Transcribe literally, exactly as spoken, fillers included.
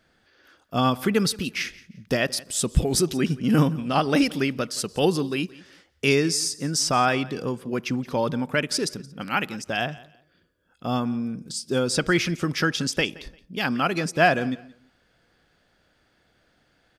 Uh, freedom of speech, that supposedly, you know, not lately, but supposedly is inside of what you would call a democratic system. I'm not against that. Um, uh, separation from church and state. Yeah, I'm not against that. I mean,